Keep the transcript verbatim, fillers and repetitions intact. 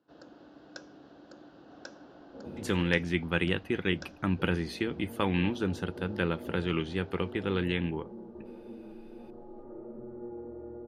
Utilitza un lèxic variat i ric, amb precisió i fa un ús encertat de la fraseologia pròpia de la llengua.